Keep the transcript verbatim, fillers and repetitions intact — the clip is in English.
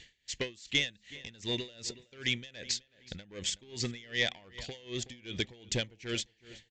exposed skin in as little as thirty minutes. A number of schools in the area are closed due to the cold temperatures.